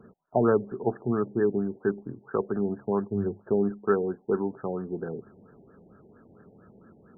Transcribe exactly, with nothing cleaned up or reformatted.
Arabs often appeared in the city, shopping and chanting the Jewish prayers several times a day.